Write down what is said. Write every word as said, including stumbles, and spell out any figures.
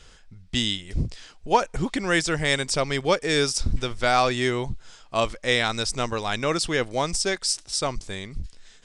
B. What? Who can raise their hand and tell me what is the value of A on this number line? Notice we have one sixth something.